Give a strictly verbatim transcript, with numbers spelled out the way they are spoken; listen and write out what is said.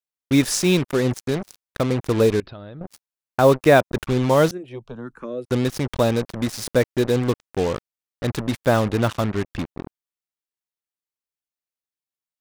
We've seen, for instance, coming to later times, how a gap between Mars and Jupiter caused a missing planet to be suspected and looked for, and to be found in a hundred people.